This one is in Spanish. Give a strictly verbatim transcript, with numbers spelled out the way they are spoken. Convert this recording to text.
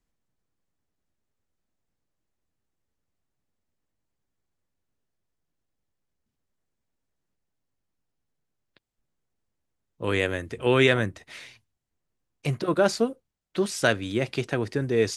Obviamente, obviamente. En todo caso, ¿tú sabías que esta cuestión de